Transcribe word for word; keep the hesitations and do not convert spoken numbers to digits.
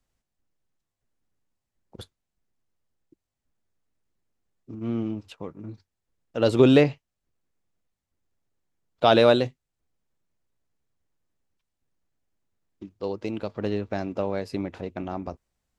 कुछ- हम्म छोड़। रसगुल्ले। काले वाले। दो तीन कपड़े जो पहनता हुआ ऐसी मिठाई का नाम बता।